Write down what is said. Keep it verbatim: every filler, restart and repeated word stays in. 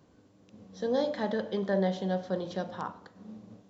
Sungei Kadut International Furniture Park